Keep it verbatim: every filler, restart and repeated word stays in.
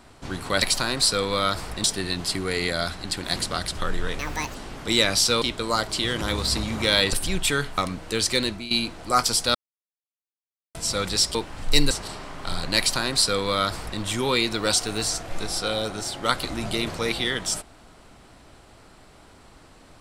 request next time. So uh, interested into a uh, into an Xbox party right now, but. But yeah, so keep it locked here, and I will see you guys in the future. Um, there's going to be lots of stuff, so just go in the uh, next time. So uh, enjoy the rest of this this uh, this Rocket League gameplay here. It's